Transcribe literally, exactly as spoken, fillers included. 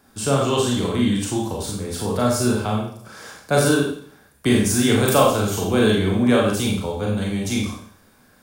虽然说是有利于出口是没错，但是韩但是贬值也会造成所谓的原物料的进口跟能源进口